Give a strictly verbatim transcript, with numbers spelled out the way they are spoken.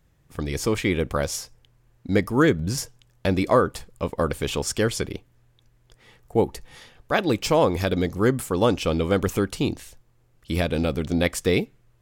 From the Associated Press, McRibs and the Art of Artificial Scarcity. Quote, Bradley Chong had a McRib for lunch on November thirteenth. He had another the next day,